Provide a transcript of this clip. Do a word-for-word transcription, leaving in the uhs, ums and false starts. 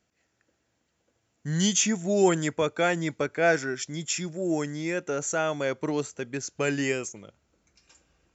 ничего не пока не покажешь ничего не это самое просто бесполезно